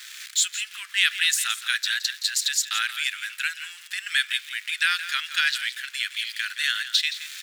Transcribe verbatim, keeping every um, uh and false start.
supreme court ਨੇ ਆਪਣੇ ਸਾਬਕਾ ਜੱਜ ਜਸਟਿਸ ਆਰ ਵੀ ਰਵਿੰਦਰਨ ਨੂੰ ਤਿੰਨ ਮੈਂਬਰੀ ਕਮੇਟੀ ਦਾ ਕੰਮਕਾਜ ਵੇਖਣ ਦੀ ਅਪੀਲ ਕਰਦਿਆਂ ਛੇ